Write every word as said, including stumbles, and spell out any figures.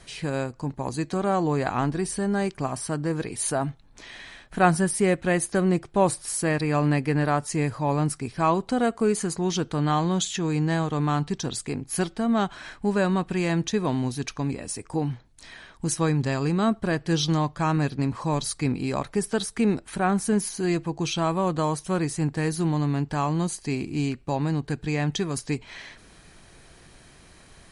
kompozitora Loja Andrisena i Klasa de Vrisa. Frances je predstavnik post-serijalne generacije holandskih autora koji se služe tonalnošću i neoromantičarskim crtama u veoma prijemčivom muzičkom jeziku. U svojim delima, pretežno kamernim, horskim i orkestarskim, Frances je pokušavao da ostvari sintezu monumentalnosti i pomenute prijemčivosti,